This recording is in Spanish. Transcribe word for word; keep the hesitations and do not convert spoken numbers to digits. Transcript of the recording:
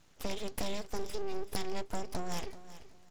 territorio continental de Portugal.